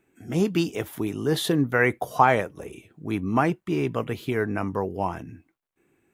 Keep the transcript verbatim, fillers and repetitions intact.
maybe if we listen very quietly, we might be able to hear number one.